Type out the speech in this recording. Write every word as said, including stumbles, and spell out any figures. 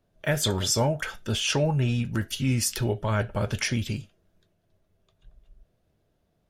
As a result, the Shawnee refused to abide by the treaty.